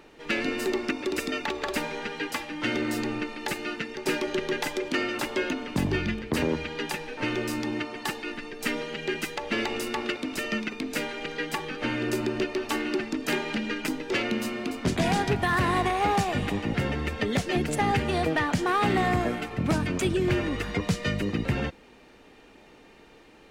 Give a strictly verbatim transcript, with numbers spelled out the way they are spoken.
To you,